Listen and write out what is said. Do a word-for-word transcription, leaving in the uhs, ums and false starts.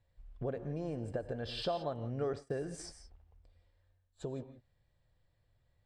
what it means that the neshama nurses. So we